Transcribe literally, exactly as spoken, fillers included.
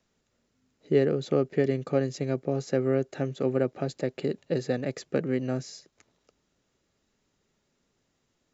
he had also appeared in court in Singapore several times over the past decade as an expert witness